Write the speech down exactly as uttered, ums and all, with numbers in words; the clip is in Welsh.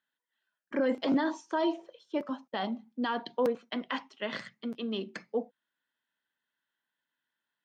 Roedd yna saith llygoden nad oedd yn edrych yn unig o gwbl.